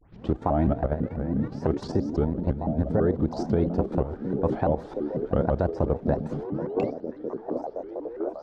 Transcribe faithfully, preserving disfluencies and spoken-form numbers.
to find a such system in a very good state of, of health, uh, that sort of death.